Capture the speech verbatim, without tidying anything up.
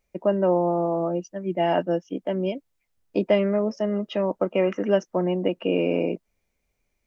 cuando es Navidad o así también. Y también me gustan mucho porque a veces las ponen de que